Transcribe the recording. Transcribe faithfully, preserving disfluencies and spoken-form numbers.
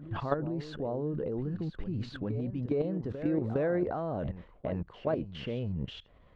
hardly swallowed a little piece when he began to feel very odd and quite changed.